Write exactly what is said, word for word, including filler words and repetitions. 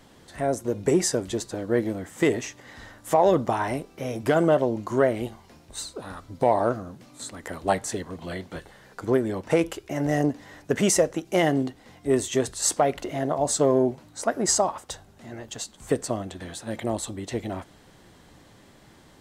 has the base of just a regular fish, followed by a gunmetal gray uh, bar, or it's like a lightsaber blade, but completely opaque, and then the piece at the end is just spiked and also slightly soft, and it just fits onto there, so that can also be taken off.